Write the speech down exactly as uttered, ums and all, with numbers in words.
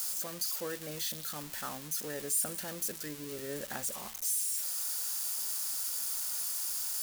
forms coordination compounds, where it is sometimes abbreviated as O P S.